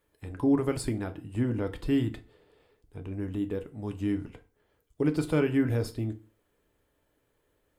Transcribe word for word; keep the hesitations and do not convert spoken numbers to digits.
En god och välsignad julhögtid när det nu lider mot jul. Och lite större julhälsning